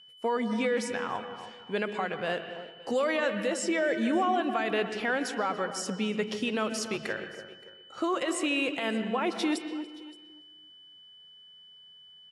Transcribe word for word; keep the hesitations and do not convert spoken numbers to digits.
For years now, you've been a part of it. Gloria, this year, you all invited Terrence Roberts to be the keynote speaker. Who is he, and why choose